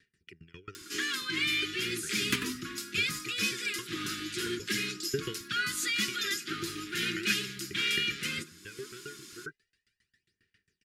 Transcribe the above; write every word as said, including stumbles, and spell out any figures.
No other.